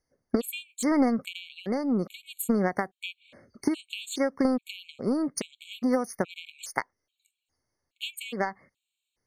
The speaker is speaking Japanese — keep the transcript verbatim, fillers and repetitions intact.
にせんじゅうねんからよねんにかげつにわたって旧原子力委員会の委員長代理を務められました。現在は